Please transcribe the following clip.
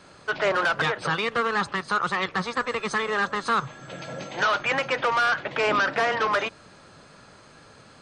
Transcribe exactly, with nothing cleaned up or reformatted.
En un aprieto. Ya, saliendo del ascensor, o sea, el taxista tiene que salir del ascensor. No, tiene que tomar, que marcar el numerito.